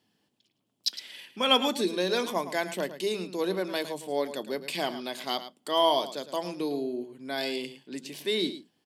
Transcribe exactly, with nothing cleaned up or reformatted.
เมื่อเราพูดถึงในเรื่องของการ tracking ตัวที่เป็นไมโครโฟนกับเว็บแคมนะครับก็จะต้องดูใน Regicy